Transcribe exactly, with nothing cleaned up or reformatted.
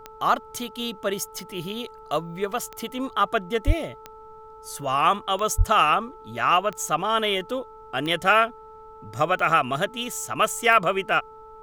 आर्थिकी परिस्थितिः अव्यवस्थितिम् आपद्यते। स्वाम् अवस्थां यावत् समानयतु, अन्यथा भवतः महती समस्या भविता।